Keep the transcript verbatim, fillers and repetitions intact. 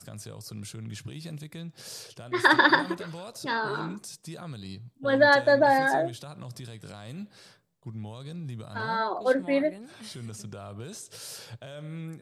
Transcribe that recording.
Ganze ja auch zu einem schönen Gespräch entwickeln. Dann ist die Anna mit an Bord ja. und die Amelie. Und, ähm, ich würde sagen, wir starten auch direkt rein. Guten Morgen, liebe Anna. Ah, Guten Morgen. Schön, dass du da bist. Ähm,